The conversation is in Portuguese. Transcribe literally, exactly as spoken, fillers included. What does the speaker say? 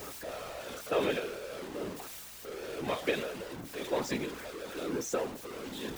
Não, é uma pena não ter conseguido a missão de